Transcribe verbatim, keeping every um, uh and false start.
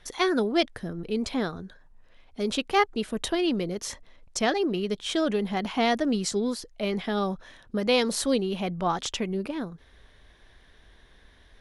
Anna Whitcomb in town, and she kept me for twenty minutes, telling me the children had had the measles and how Madame Sweeney had botched her new gown.